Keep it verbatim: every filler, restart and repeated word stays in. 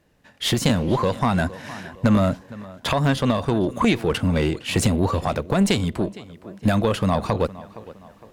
实现无核化呢？那么朝韩首脑会晤会否成为实现无核化的关键一步？两国首脑跨过